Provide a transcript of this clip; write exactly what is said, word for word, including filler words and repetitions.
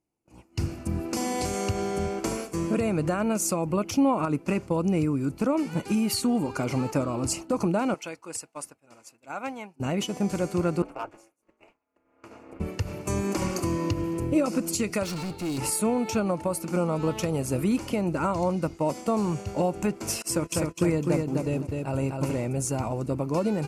Vreme danas oblačno, ali pre podne i ujutro i suvo, kažu meteorolozi. Tokom dana očekuje se postepeno rasvedravanje, najviša temperatura do dvadeset. I opet će, kažu, biti sunčano, postepeno oblačenje za vikend, a onda potom opet se očekuje da bude lepo vreme za ovo doba godine.